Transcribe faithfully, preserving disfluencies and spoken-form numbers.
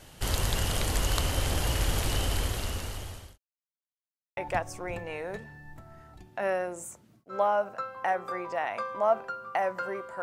It gets renewed is love every day. Love every person.